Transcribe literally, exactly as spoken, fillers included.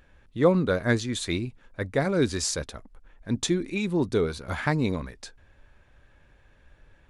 Yonder, as you see, a gallows is set up, and two evildoers are hanging on it.